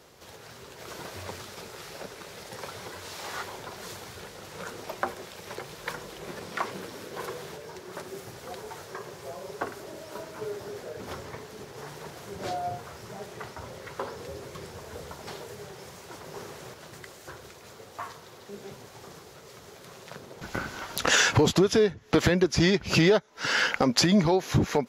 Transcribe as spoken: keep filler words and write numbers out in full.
Was tut sie? Befindet sich hier am Ziegenhof von